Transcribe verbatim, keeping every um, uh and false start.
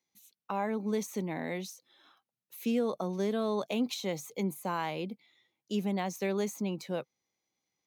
our listeners feel a little anxious inside, even as they're listening to it,